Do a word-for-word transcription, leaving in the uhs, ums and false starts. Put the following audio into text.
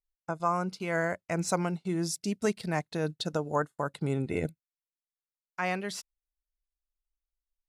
a volunteer, and someone who's deeply connected to the Ward four community. I understand